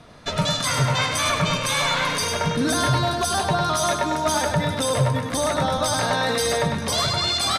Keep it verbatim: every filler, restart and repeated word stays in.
लाल बाबा अगुआ के दोस्त खोलवाए